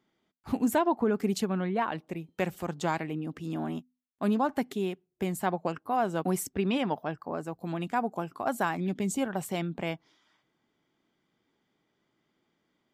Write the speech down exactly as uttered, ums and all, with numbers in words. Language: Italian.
Usavo quello che dicevano gli altri per forgiare le mie opinioni. Ogni volta che pensavo qualcosa o esprimevo qualcosa o comunicavo qualcosa, il mio pensiero era sempre: